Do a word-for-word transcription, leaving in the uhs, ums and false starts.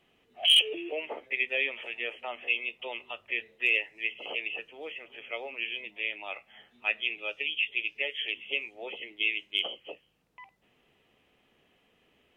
Передаем с радиостанции Нитон эй ти ди двести семьдесят восемь в цифровом режиме ди эм ар один, два, три, четыре, пять, шесть, семь, восемь, девять, десять.